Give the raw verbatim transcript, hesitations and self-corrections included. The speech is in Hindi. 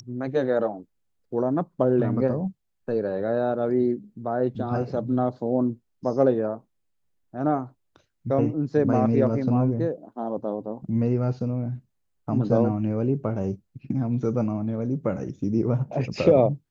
मैं क्या कह रहा हूँ, थोड़ा ना पढ़ हाँ लेंगे, बताओ। सही रहेगा यार। अभी बाय चांस भाई अपना फोन पकड़ गया, है ना, तो हम भाई उनसे भाई माफी मेरी बात वाफी मांग सुनोगे? के। हाँ बताओ बताओ। मेरी बात सुनोगे? हमसे ना बताओ। होने वाली पढ़ाई। हमसे तो ना होने वाली पढ़ाई, सीधी बात बता अच्छा, रहा हूँ।